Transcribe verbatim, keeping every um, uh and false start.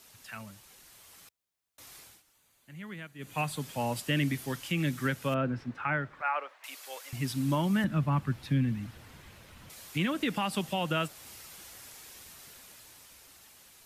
talent. And here we have the Apostle Paul standing before King Agrippa and this entire crowd of people in his moment of opportunity. You know what the Apostle Paul does?